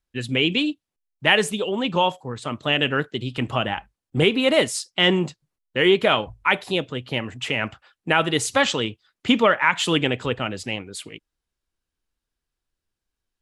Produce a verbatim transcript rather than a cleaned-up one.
Because maybe that is the only golf course on planet Earth that he can putt at. Maybe it is. And there you go. I can't play Cameron Champ now that especially people are actually going to click on his name this week.